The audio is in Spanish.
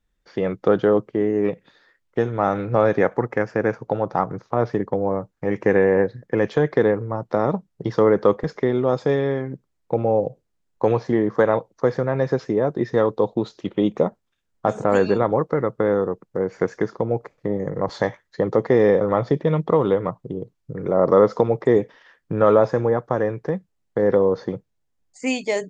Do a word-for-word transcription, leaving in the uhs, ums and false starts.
Siento yo que, que el man no debería por qué hacer eso como tan fácil, como el querer, el hecho de querer matar, y sobre todo que es que él lo hace como, como si fuera, fuese una necesidad y se autojustifica a través del Sí. amor, pero, pero pues es que es como que, no sé, siento que el man sí tiene un problema, y la verdad es como que no lo hace muy aparente, pero sí. Sí,